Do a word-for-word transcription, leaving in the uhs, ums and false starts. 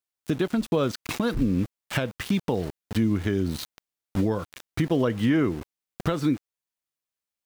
The difference was Clinton had people do his work. People like you. President